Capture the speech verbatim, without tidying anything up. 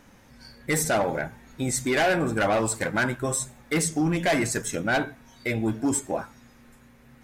Esta obra, inspirada en los grabados germánicos, es única y excepcional en Guipúzcoa.